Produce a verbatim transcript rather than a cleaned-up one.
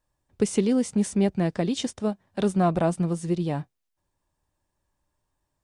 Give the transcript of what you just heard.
Поселилось несметное количество разнообразного зверья.